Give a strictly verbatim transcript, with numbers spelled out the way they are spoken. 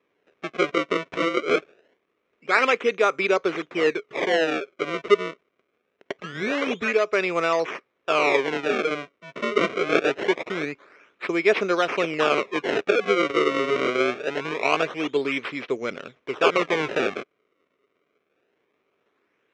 Because Dynamite Kid got beat up as a kid, so he couldn't really beat up anyone else uh, when he was at sixteen. So he gets into wrestling now, it's, and then he honestly believes he's the winner. Does that make any sense?